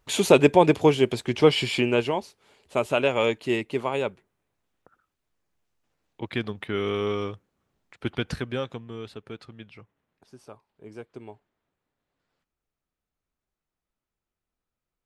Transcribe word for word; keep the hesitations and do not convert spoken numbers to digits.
Ça, ça dépend des projets, parce que tu vois, je suis chez une agence, c'est un salaire euh, qui est, qui est variable. Ok, donc euh, tu peux te mettre très bien comme euh, ça peut être mid, genre. C'est ça, exactement.